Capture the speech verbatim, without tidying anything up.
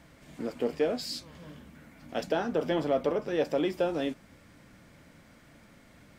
las tortillas. Ahí está, torteamos a la torreta, ya está lista. Ahí